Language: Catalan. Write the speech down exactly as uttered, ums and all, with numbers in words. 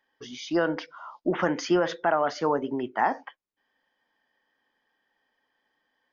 Posicions ofensives per a la seua dignitat?